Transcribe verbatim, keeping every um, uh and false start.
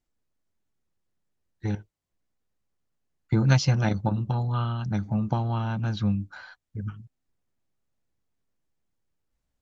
对，比如那些奶黄包啊、奶黄包啊那种，对吧？